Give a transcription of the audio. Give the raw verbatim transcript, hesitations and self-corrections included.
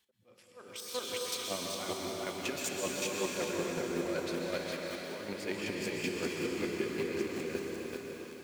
But first, first um, I, would, I would just love to show everyone that organizations are doing